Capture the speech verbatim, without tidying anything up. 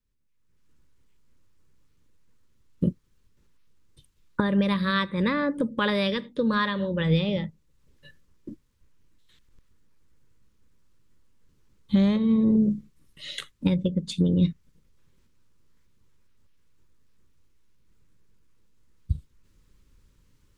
और मेरा हाथ है ना, तो पड़ जाएगा तो तुम्हारा मुंह बढ़ जाएगा। हम्म। ऐसे कुछ नहीं है।